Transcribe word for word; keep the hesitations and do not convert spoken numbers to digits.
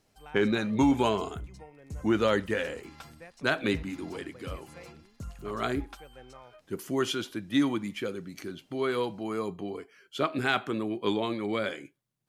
and then move on with our day. That may be the way to go, all right? To force us to deal with each other because, boy, oh, boy, oh, boy, something happened along the way.